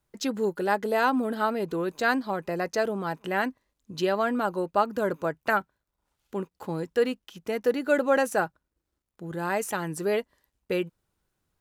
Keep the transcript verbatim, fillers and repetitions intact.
जेवणाची भूक लागल्या म्हूण हांव येदोळच्यान होटॅलाच्या रूमांतल्यान जेवण मागोवपाक धडपडटां, पूण खंय तरी कितें तरी गडबड आसा. पुराय सांजवेळ पेड्ड्यार